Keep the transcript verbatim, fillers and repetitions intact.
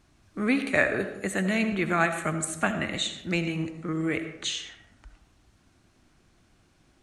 Rico is a name derived from Spanish meaning rich.